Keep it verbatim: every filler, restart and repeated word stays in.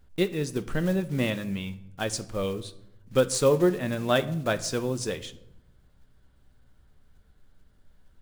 It is the primitive man in me, I suppose, but sobered and enlightened by civilization.